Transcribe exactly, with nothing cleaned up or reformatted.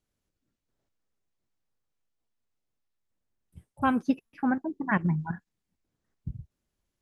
ความคิดเขามันต้องขนาดไหนวะ